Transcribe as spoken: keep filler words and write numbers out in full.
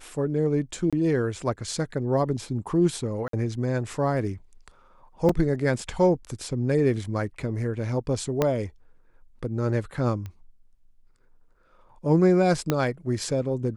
for nearly two years like a second Robinson Crusoe and his man Friday, hoping against hope that some natives might come here to help us away, but none have come. Only last night we settled that